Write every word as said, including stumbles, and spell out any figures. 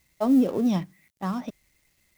Tốn Vũ nha. Đó, thì